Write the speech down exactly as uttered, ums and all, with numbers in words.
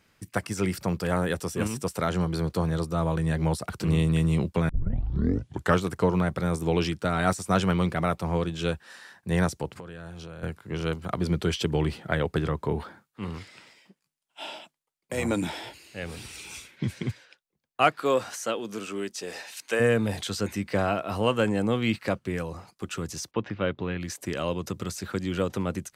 taký zlý v tomto. Ja, ja, to, ja mm. si to strážim, aby sme toho nerozdávali nejak moc, ak to nie, nie, nie úplne. Každá koruna je pre nás dôležitá a ja sa snažím aj mojim kamarátom hovoriť, že nech nás podporia, že, že aby sme tu ešte boli aj o päť rokov. Mm. Amen. Amen. Ako sa udržujete v téme, čo sa týka hľadania nových kapiel? Počúvate Spotify playlisty, alebo to proste chodí už automaticky